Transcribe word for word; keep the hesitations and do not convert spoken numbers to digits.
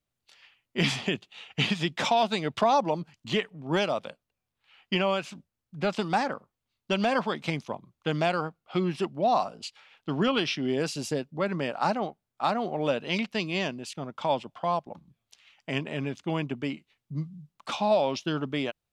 Is it, is it causing a problem? Get rid of it. You know, it doesn't matter. Doesn't matter where it came from. Doesn't matter whose it was. The real issue is, is that, wait a minute, I don't, I don't want to let anything in that's going to cause a problem. And, and it's going to be cause there to be a